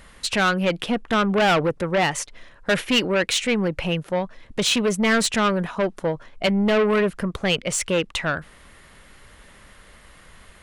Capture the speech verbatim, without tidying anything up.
Strong had kept on well with the rest. Her feet were extremely painful, but she was now strong and hopeful, and no word of complaint escaped her.